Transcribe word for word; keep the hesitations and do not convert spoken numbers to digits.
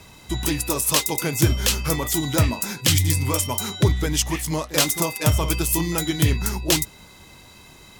Du bringst, das hat doch keinen Sinn. Hör mal zu und lern mal, wie ich diesen Vers mach. Und wenn ich kurz mal ernsthaft, ernsthaft wird es unangenehm. Und